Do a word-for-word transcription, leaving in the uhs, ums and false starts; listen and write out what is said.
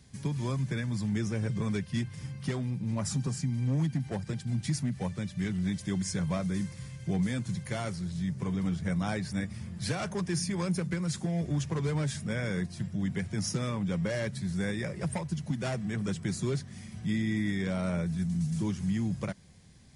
Todo ano teremos um Mesa Redonda aqui, que é um, um assunto assim muito importante, muitíssimo importante mesmo. A gente tem observado aí o aumento de casos de problemas renais, né? Já acontecia antes apenas com os problemas, né? Tipo hipertensão, diabetes, né? E a, e a falta de cuidado mesmo das pessoas. E a, de dois mil para